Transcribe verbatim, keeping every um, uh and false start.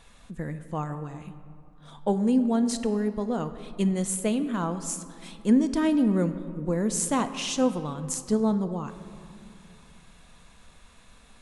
very far away. Only one story below, in this same house, in the dining room where sat Chauvelin still on the watch.